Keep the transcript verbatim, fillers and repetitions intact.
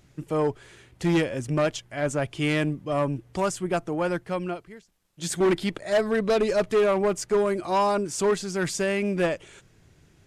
info to you as much as I can. Um, plus, we got the weather coming up here. Just want to keep everybody updated on what's going on. Sources are saying that